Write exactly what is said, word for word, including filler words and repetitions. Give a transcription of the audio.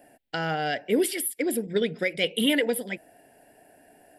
Uh, it was just it was a really great day, and it wasn't like